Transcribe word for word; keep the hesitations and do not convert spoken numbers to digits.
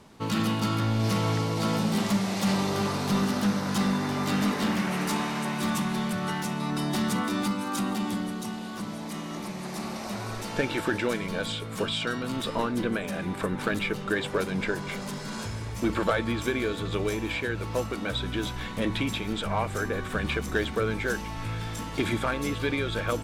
Thank you for joining us for Sermons on Demand from Friendship Grace Brethren Church. We provide these videos as a way to share the pulpit messages and teachings offered at Friendship Grace Brethren Church. If you find these videos a help